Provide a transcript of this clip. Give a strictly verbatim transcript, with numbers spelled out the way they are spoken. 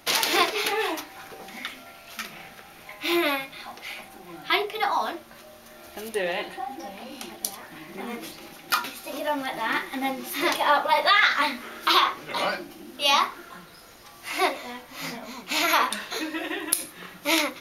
How do you put it on? Undo it. And then stick it on like that, and then stick it up like that. Right. Yeah?